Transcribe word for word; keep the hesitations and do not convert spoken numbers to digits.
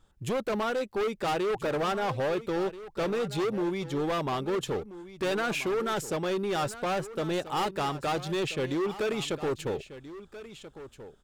જો તમારે કોઈ કાર્યો કરવાના હોય તો તમે જે મૂવી જોવા માંગો છો તેના શોના સમયની આસપાસ તમે આ કામકાજને શેડ્યૂલ કરી શકો છો.